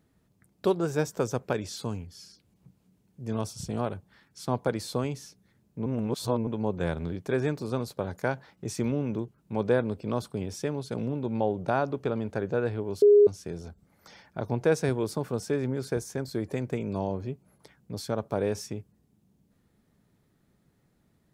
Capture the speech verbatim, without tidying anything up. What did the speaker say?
Todas estas aparições de Nossa Senhora são aparições no mundo moderno. De trezentos anos para cá, esse mundo moderno que nós conhecemos é um mundo moldado pela mentalidade da Revolução Francesa. Acontece a Revolução Francesa em mil setecentos e oitenta e nove, Nossa Senhora aparece